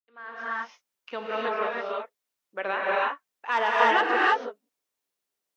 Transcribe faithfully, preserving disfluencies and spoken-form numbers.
más que un profesor, ¿verdad? A la